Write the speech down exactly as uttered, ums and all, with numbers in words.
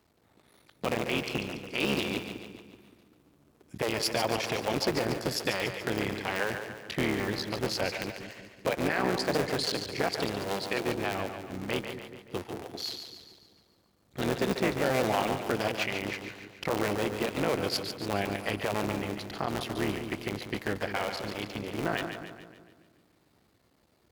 But in eighteen eighty, they established it once again to stay for the entire two years of the session. But now, instead of just suggesting rules, it would now make the rules. And it didn't take very long for that change to really get noticed when a gentleman named Thomas Reed became Speaker of the House in eighteen eighty-nine.